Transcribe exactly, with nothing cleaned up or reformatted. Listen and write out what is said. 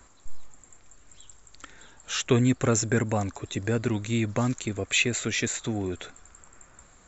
что не про сбербанк у тебя другие банки вообще существуют